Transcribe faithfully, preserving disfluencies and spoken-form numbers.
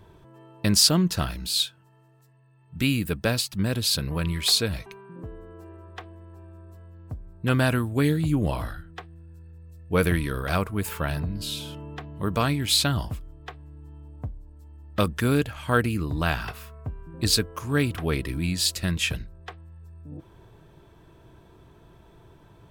And sometimes, be the best medicine when you're sick. No matter where you are, whether you're out with friends or by yourself, a good hearty laugh is a great way to ease tension.